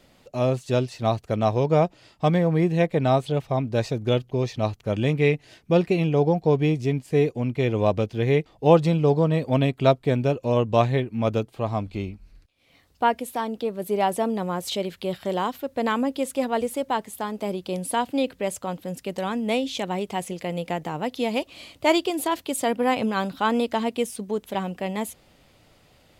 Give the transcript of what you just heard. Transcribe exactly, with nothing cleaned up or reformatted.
अर्ज जल्द शिनाख्त करना होगा। हमें उम्मीद है कि न सिर्फ हम दहशतगर्द को शिनाख्त कर लेंगे बल्कि इन लोगों को भी जिनसे उनके रवाबत रहे और जिन लोगों ने उन्हें क्लब के अंदर और बाहर मदद फराहम की। पाकिस्तान के वज़ीर-ए-आज़म नवाज शरीफ के खिलाफ पनामा केस के हवाले से पाकिस्तान तहरीक इंसाफ ने एक प्रेस कॉन्फ्रेंस के दौरान नई शवाहिद हासिल करने का दावा किया है। तहरीक इंसाफ के सरबराह इमरान खान ने कहा कि सबूत फराहम करना